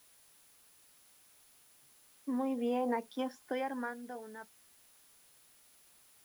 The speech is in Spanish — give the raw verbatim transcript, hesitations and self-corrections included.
Muy bien, aquí estoy armando una